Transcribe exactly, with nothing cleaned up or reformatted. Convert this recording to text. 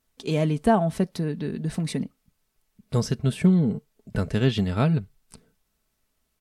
et à l'État en fait de, de fonctionner. Dans cette notion d'intérêt général,